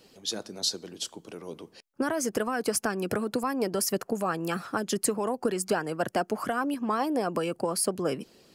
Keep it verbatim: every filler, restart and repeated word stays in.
взяти на себе людську природу. Наразі тривають останні приготування до святкування, адже цього року різдвяний вертеп у храмі має неабияку особливість.